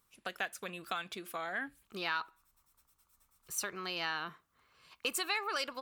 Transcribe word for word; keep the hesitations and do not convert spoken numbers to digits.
Like, that's when you've gone too far. Yeah. Certainly, uh, it's a very relatable